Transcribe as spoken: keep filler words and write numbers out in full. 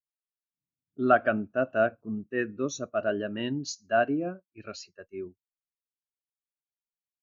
La cantata conté dos aparellaments d'ària i recitatiu.